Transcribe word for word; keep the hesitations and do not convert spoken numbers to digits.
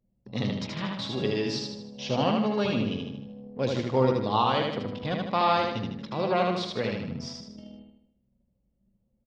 And tax whiz Sean Mullaney was recorded live from Camp By in Colorado Springs.